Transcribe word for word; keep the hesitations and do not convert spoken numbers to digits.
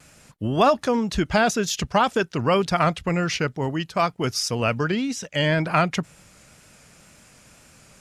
Welcome to Passage to Profit, the road to entrepreneurship, where we talk with celebrities and entrepreneurs